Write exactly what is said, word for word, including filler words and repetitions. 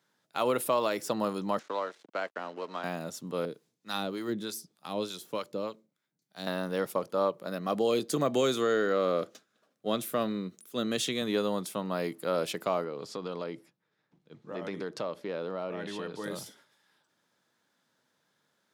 I would have felt like someone with martial arts background with my ass, but nah, we were just, I was just fucked up, and they were fucked up. And then my boys, two of my boys were, uh, one's from Flint, Michigan, the other one's from, like, uh, Chicago. So they're, like, they rowdy. think they're tough. Yeah, they're rowdy, rowdy and shit. So.